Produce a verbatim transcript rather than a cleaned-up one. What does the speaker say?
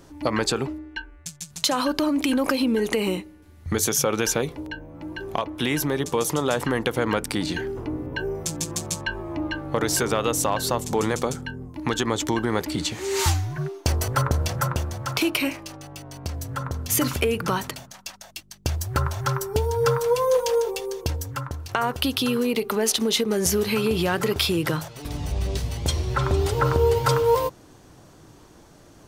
अब मैं चलूं? चाहो तो हम तीनों कहीं मिलते हैं। मिसेस सरदेसाई, आप प्लीज मेरी पर्सनल लाइफ में इंटरफेयर मत कीजिए, और इससे ज्यादा साफ साफ बोलने पर मुझे मजबूर भी मत कीजिए। ठीक है, सिर्फ एक बात, आपकी की हुई रिक्वेस्ट मुझे मंजूर है, ये याद रखिएगा।